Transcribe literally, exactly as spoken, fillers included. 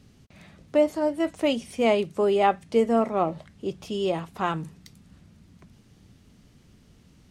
Beth oedd y ffeithiau fwyaf diddorol i ti a pham?